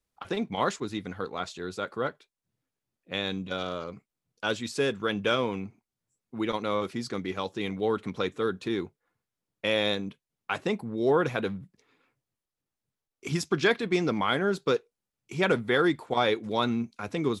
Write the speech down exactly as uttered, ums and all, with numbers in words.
I think Marsh was even hurt last year. Is that correct? And uh, as you said, Rendon, we don't know if he's going to be healthy, and Ward can play third too. And I think Ward had a, he's projected to be in the minors, but he had a very quiet one. I think it was